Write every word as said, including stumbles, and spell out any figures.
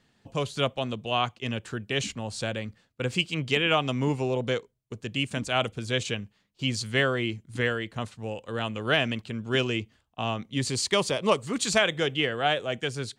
post it up on the block in a traditional setting. But if he can get it on the move a little bit with the defense out of position, he's very, very comfortable around the rim and can really um, use his skill set. And look, Vooch has had a good year, right? Like, this is